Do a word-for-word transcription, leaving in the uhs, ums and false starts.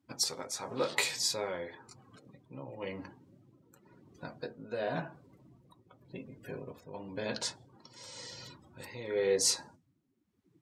So let's have a look. So ignoring that bit there, completely peeled off the wrong bit. But here is